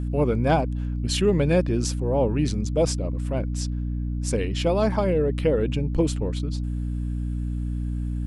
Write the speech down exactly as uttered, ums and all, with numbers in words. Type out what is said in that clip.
More than that, Monsieur Manette is, for all reasons, best out of France. Say, shall I hire a carriage and post horses?"